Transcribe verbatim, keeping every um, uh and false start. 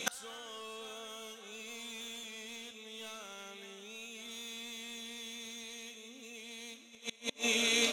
إسرائيل يا علي